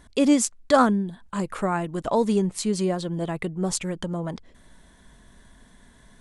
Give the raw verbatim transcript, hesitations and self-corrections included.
"It is done!" I cried with all the enthusiasm that I could muster at the moment.